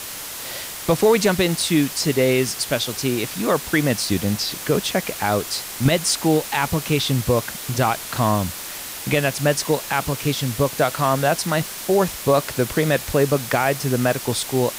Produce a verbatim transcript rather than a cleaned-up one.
Before we jump into today's specialty, if you are a pre-med student, go check out med school application book dot com. Again, that's med school application book dot com. That's my fourth book, the Pre-Med Playbook Guide to the Medical School